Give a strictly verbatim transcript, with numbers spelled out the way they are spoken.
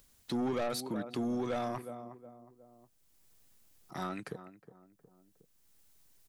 Scultura, scultura, anche.